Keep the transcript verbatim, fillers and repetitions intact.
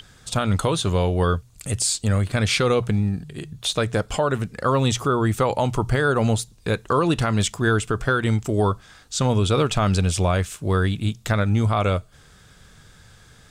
His time in Kosovo, where it's, you know, he kind of showed up, and it's like that part of it early in his career where he felt unprepared, almost at early time in his career has prepared him for some of those other times in his life where he, he kind of knew how to